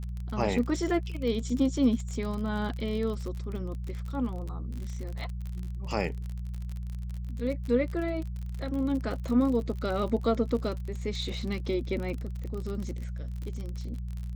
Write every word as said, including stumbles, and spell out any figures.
あの、はい。食事だけでいちにちに必要な栄養素を摂るのって不可能なんですよね。はい。どれどれくらい、あの、なんか、卵とかアボカドとかって摂取しなきゃいけないかってご存知ですか？いちにちに。